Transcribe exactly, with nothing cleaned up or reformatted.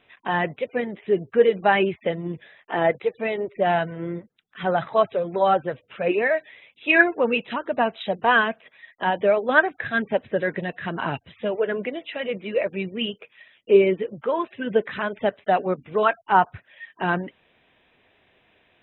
uh, different uh, good advice and uh, different um, halachot or laws of prayer. Here, when we talk about Shabbat, uh, there are a lot of concepts that are going to come up. So what I'm going to try to do every week is go through the concepts that were brought up um,